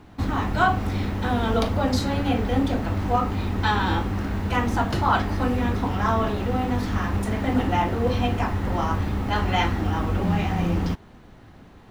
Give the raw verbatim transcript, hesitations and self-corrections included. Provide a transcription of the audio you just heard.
ค่ะก็รบกวนช่วยเน้นเรื่องเกี่ยวกับพวกการซัพพอร์ตคนงานของเราอะไรด้วยนะคะมันจะได้เป็นเหมือน value ให้กับตัวโรงแรมของเราด้วยอะไรอย่างเงี้ย